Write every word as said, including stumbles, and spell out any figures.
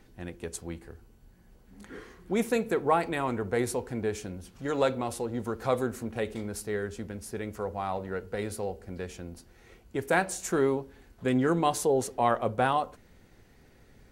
and it gets weaker. We think that right now under basal conditions, your leg muscle, you've recovered from taking the stairs, you've been sitting for a while, you're at basal conditions. If that's true, then your muscles are about